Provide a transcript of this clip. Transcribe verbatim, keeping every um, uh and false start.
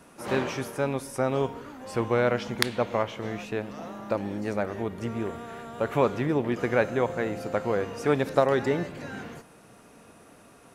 Следующую сцену, сцену с ФБРшниками, допрашивающие, там, не знаю, какого-то дебила. Так вот, дебила будет играть Леха и все такое. Сегодня второй день.